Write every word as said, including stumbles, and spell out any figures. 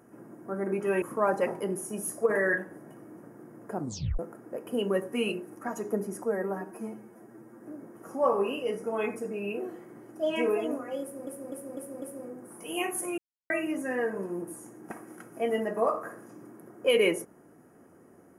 We're going to be doing Project M C Squared book that came with the Project M C Squared lab kit. Chloe is going to be Dancing doing raisins. Dancing raisins. And in the book, it is